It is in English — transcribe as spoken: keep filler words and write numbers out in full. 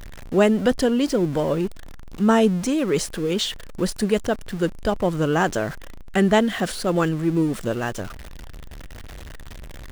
when but a little boy, my dearest wish was to get up to the top of the ladder and then have someone remove the ladder.